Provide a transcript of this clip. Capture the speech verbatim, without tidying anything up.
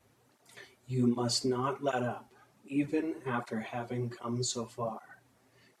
You must not let up, even after having come so far.